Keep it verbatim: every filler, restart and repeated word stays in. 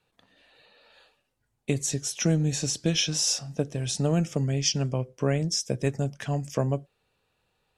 It's extremely suspicious that there is no information about brains that did not come from a